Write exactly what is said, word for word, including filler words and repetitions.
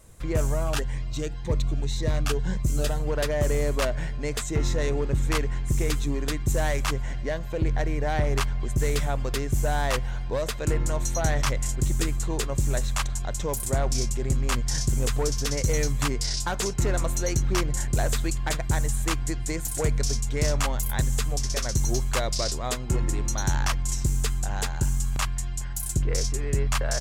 Be around it, jackpot kumushando zinorangura gareba. Next year shy wanna fit schedule really tight. Young fella at it right, we stay humble this side. Boss fella no fight, we keep it cool no flash. I told Brad we are getting in. Some your boys in the M V. I could tell I'm a slay queen. Last week I got on sick. Did this boy got the game on and the smoke kinda gooka, but I'm going to the mat. Ah, schedule really tight.